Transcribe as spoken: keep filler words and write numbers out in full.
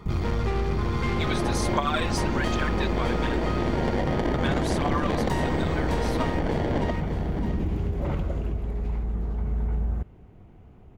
He was despised and rejected by men, a man of sorrows and familiar with suffering.